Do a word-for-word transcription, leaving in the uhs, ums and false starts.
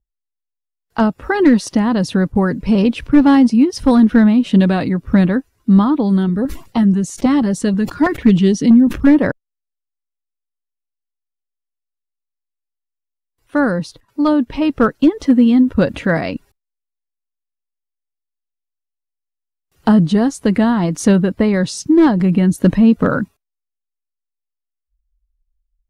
A printer status report page provides useful information about your printer, model number, and the status of the cartridges in your printer. First, load paper into the input tray. Adjust the guides so that they are snug against the paper.